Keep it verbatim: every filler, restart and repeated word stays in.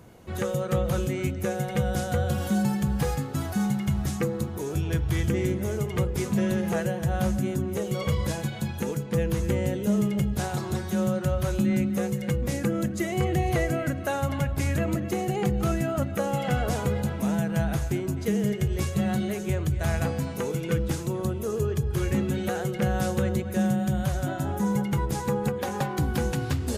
Jorolika ul pili hulum kita harahau kim yeloka udan yelo tam jorolika biru cere rodtam tiram cere koyota mara pincer lika legem taram muluj muluj kudin landa wajika